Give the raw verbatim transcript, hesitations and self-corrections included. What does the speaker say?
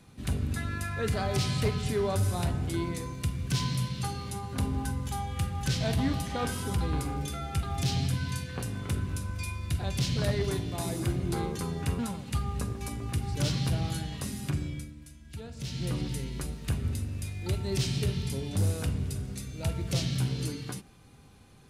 as I set you on my knee, and you come to me and play with my wings. Sometimes, just drifting in this simple world like a country.